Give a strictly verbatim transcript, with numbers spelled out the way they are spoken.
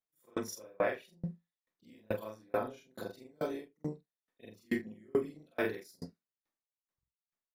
von zwei Weibchen, die in der brasilianischen Caatinga lebten, enthielten überwiegend Eidechsen.